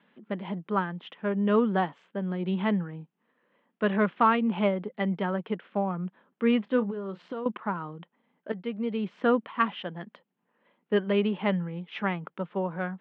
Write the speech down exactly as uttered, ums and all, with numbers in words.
but had blanched her no less than Lady Henry. But her fine head and delicate form breathed a will so proud, a dignity so passionate, that Lady Henry shrank before her.